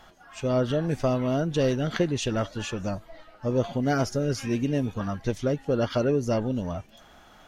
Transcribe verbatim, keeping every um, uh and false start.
شوهرجان می فرمایند جدیدا خیلی شلخته شدم و به خونه اصلا رسیدگی نمی کنم. طفلک بالاخره به زبون اومد.